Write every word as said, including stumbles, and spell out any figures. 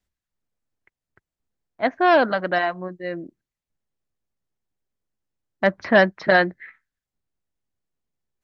ऐसा लग रहा है मुझे। अच्छा अच्छा।